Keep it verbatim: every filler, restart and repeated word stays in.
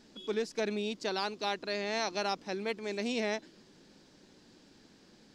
पुलिसकर्मी चालान काट रहे हैं। अगर आप हेलमेट में नहीं हैं